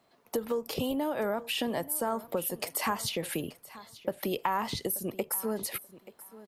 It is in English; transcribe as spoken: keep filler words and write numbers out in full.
The volcano eruption itself was a catastrophe, but the ash is an excellent